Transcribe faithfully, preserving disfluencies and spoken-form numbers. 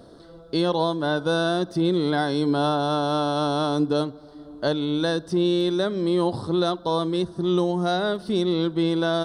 إرم ذات العماد التي لم يخلق مثلها في البلاد.